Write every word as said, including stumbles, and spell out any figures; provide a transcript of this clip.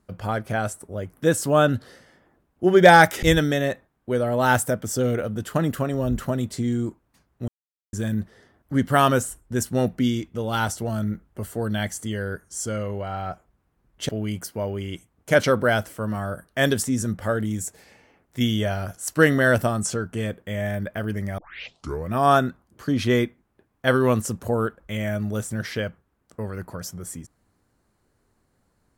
a podcast like this one. We'll be back in a minute with our last episode of the twenty twenty-one twenty-two season. We promise this won't be the last one before next year. So uh, check weeks while we catch our breath from our end of season parties, the uh, spring marathon circuit, and everything else going on. Appreciate everyone's support and listenership over the course of the season.